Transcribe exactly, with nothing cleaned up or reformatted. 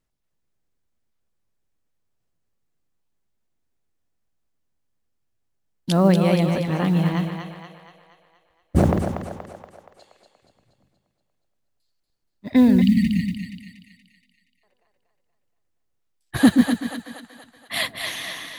Oh iya, yang sekarang ya. Mhm.